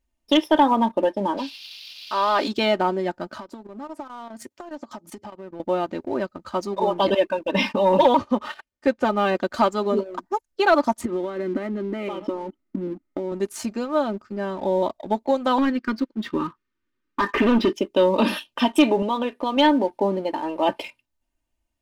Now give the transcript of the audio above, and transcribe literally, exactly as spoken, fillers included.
쓸쓸하거나 그러진 않아? 아 이게 나는 약간 가족은 항상 식탁에서 같이 밥을 먹어야 되고 약간 어 가족은 나도 이렇게 약간 그래. 어. 어 그랬잖아. 약간 가족은 음. 한 끼라도 같이 먹어야 된다 했는데 맞아. 음. 어 근데 지금은 그냥 어 먹고 온다고 하니까 쪼끔 좋아. 아 그럼 좋지 또. 같이 못 먹을 거면 먹고 오는 게 나은 것 같아.